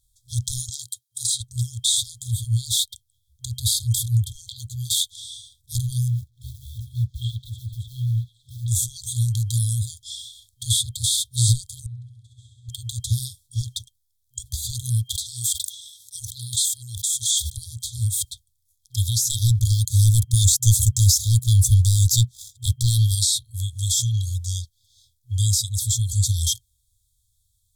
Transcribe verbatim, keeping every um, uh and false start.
Uiteindelijk is het nooit zo geweest dat de stand verantwoordelijk was en aan de voorgaande dagen. Dus het is zeker dat hij het opgeraapt heeft in plaats van het verspreid heeft. De wedstrijd uitbraken over positieve testen kwam van buiten. Het plan was, we, we zondigen die mensen in het verzorgingshuis